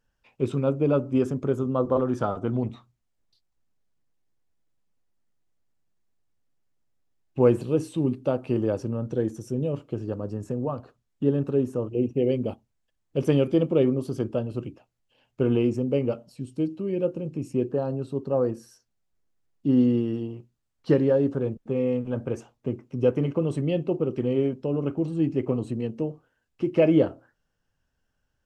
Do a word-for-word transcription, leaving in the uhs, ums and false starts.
Es una de las diez empresas más valorizadas del mundo. Pues resulta que le hacen una entrevista a este señor que se llama Jensen Huang. Y el entrevistador le dice, venga, el señor tiene por ahí unos sesenta años ahorita, pero le dicen, venga, si usted tuviera treinta y siete años otra vez, ¿y qué haría diferente en la empresa? Te- ya tiene el conocimiento, pero tiene todos los recursos y de conocimiento, ¿qué, qué haría?